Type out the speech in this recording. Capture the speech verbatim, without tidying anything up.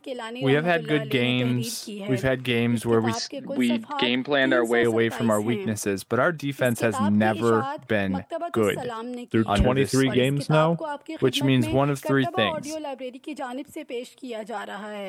We have had good games. We've had games where we we game planned our way away from our weaknesses, but our defense has never been good. Through twenty-three games now, which means one of three things.